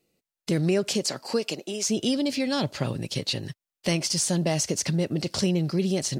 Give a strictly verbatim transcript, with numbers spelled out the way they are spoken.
Their meal kits are quick and easy, even if you're not a pro in the kitchen. Thanks to Sunbasket's commitment to clean ingredients and